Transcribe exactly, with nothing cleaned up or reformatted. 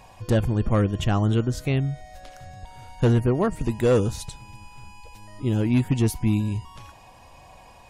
definitely part of the challenge of this game. Because if it weren't for the ghost, you know, you could just be